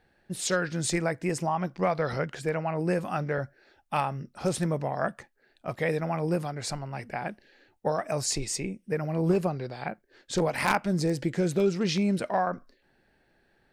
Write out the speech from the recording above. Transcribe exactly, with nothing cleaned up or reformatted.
insurgency like the Islamic Brotherhood, because they don't want to live under um, Hosni Mubarak. Okay, they don't want to live under someone like that, or El-Sisi. They don't want to live under that. So what happens is, because those regimes are